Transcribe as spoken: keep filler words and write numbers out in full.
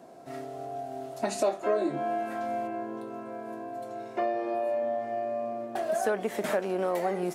I start crying. It's so difficult, you know, when you